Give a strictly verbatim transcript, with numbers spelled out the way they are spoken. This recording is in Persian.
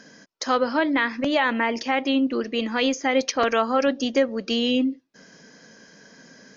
تا به حال نحوه عملکرد این دوربینهای سر چهارراهها رو دیده بودین؟